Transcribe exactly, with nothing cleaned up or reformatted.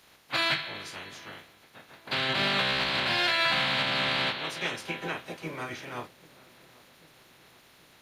on the same string. Once again, it's keeping that picking motion of